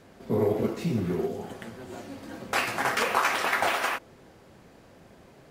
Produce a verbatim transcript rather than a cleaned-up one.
Robert Tinglå.